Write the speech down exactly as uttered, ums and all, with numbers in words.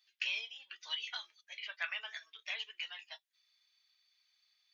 كاري بطريقة مختلفة تمامًا، أنا ما دُقتهاش بالجمال ده.